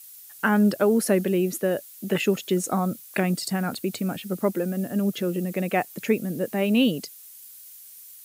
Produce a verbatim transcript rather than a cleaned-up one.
and also believes that the shortages aren't going to turn out to be too much of a problem, and, and all children are going to get the treatment that they need.